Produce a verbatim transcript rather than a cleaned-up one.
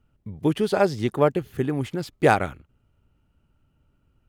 بہٕ چھس از اِکوٹہٕ فلم وٕچھنس پیاران۔